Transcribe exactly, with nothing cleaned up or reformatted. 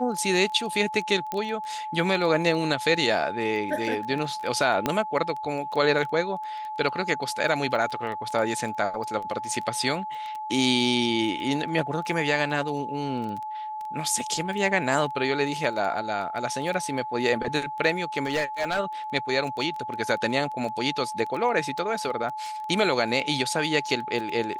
sí, de hecho, fíjate que el pollo yo me lo gané en una feria de, de, de unos, o sea, no me acuerdo cómo, cuál era el juego, pero creo que costa, era muy barato, creo que costaba diez centavos la participación. Y, y me acuerdo que me había ganado un, un- no sé qué me había ganado, pero yo le dije a la, a la, a la señora si me podía, en vez del premio que me había ganado, me podía dar un pollito, porque o sea, tenían como pollitos de colores y todo eso, ¿verdad? Y me lo gané y yo sabía que el, el, el,